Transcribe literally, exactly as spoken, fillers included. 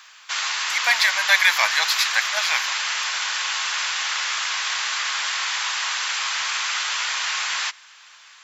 I będziemy nagrywali odcinek na żywo.